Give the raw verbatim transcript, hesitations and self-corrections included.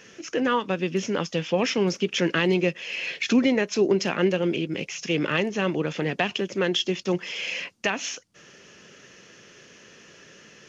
Ganz genau, aber wir wissen aus der Forschung, es gibt schon einige Studien dazu, unter anderem eben Extrem einsam oder von der Bertelsmann Stiftung, dass